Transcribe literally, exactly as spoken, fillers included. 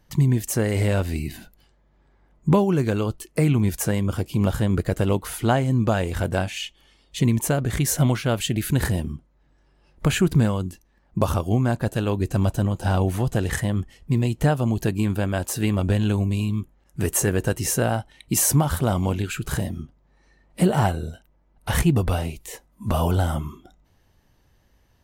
ממבצעי האביב. בואו לגלות אילו מבצעים מחכים לכם בקטלוג Fly and Buy חדש, שנמצא בכיס המושב שלפניכם. פשוט מאוד, בחרו מהקטלוג את המתנות האהובות עליכם ממיטב המותגים והמעצבים הבינלאומיים, וצוות הטיסה ישמח לעמוד לרשותכם. אל על, הכי בבית בעולם.